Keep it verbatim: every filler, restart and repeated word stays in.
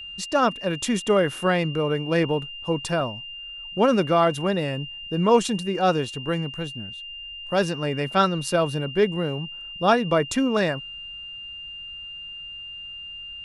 He stopped at a two-story frame building labeled Hotel. One of the guards went in, then motioned to the others to bring the prisoners. Presently, they found themselves in a big room, lighted by two lamps